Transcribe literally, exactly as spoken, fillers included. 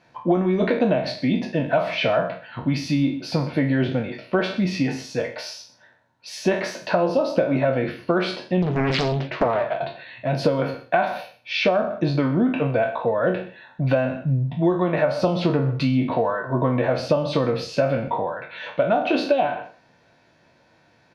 When we look at the next beat in F sharp, we see some figures beneath. First, we see a six. Six tells us that we have a first inversion triad. And so if F sharp is the root of that chord, then we're going to have some sort of D chord. We're going to have some sort of seven chord. But not just that.